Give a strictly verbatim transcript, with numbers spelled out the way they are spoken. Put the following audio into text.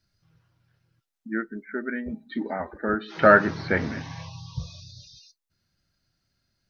You're contributing to our first target segment.